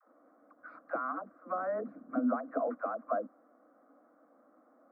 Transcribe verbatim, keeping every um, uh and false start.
Staatswald, man sagt ja auch Staatswald,